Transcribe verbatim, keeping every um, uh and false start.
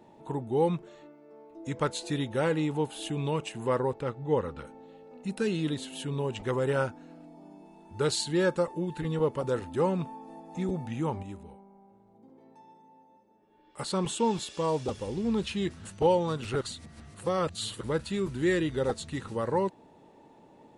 кругом и подстерегали его всю ночь в воротах города, и таились всю ночь, говоря: «До света утреннего подождем и убьем его». А Самсон спал до полуночи, в полночь же Фац схватил двери городских ворот